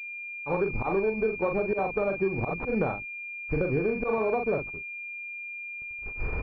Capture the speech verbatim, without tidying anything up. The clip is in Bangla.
আমাদের ভালো মন্দের কথা যে আপনারা কেউ ভাবছেন না, সেটা ভেবেই তো আমার অবাক লাগছে।